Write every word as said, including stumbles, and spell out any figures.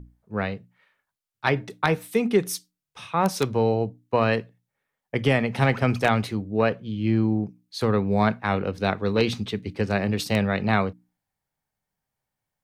right? I, I think it's possible, but again, it kind of comes down to what you sort of want out of that relationship, because I understand right now